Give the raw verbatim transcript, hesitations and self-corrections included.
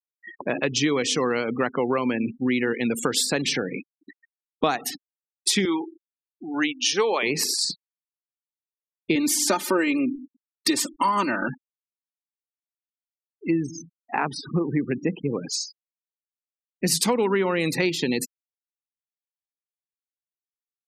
a Jewish or a Greco-Roman reader in the first century. But to rejoice in suffering dishonor is absolutely ridiculous. It's total reorientation. It's